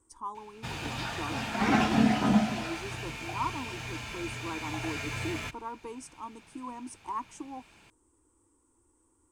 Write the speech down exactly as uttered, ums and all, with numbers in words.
It's Halloween that not only take place right on board the ship, but are based on the Q M's actual